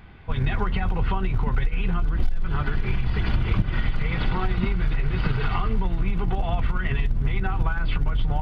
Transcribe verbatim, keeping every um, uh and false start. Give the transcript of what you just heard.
Network Capital Funding Corp at eight hundred, seven hundred, eighty sixty-eight. Hey, it's Brian Neiman, and this is an unbelievable offer, and it may not last for much longer.